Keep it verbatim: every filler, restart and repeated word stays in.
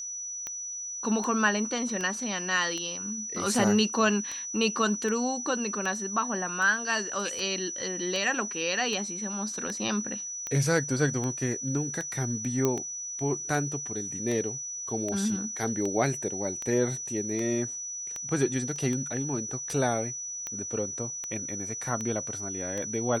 como con mala intención hacia nadie. O sea, ni Exacto. con, ni con trucos, ni con haces bajo la manga. o- Él, él era lo que era y así se mostró siempre. Exacto, exacto, como que nunca cambió por, tanto por el dinero como si Ujú, cambió Walter. Walter tiene, pues yo, yo siento que hay un, hay un momento clave de pronto en, en ese cambio de la personalidad de, de Walter.